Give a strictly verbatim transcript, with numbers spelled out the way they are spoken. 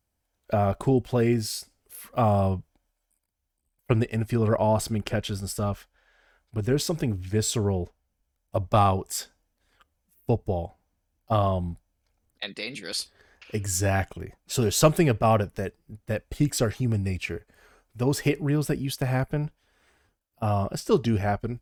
uh, cool plays uh, from the infield are awesome and catches and stuff. But there's something visceral about football. Um, and dangerous. Exactly. So there's something about it that, that piques our human nature. Those hit reels that used to happen, uh, still do happen,